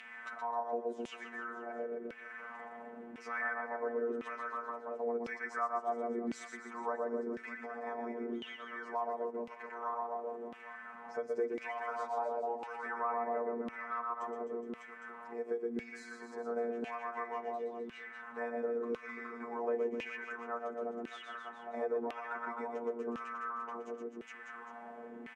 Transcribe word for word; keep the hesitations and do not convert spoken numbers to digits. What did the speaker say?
As I have always present, I want to take this opportunity to speak directly to people and leaders of Islamic Iran. Since taking office over the Iranian government an opportunity, if it meets its international obligations, then there could be a new relationship between our two countries, and Iran could begin to return.